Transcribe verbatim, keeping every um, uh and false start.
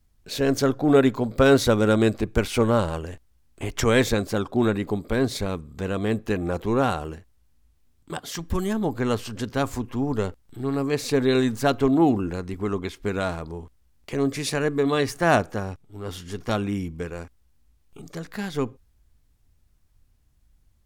senza alcuna ricompensa veramente personale, e cioè senza alcuna ricompensa veramente naturale. Ma supponiamo che la società futura non avesse realizzato nulla di quello che speravo, che non ci sarebbe mai stata una società libera. In tal caso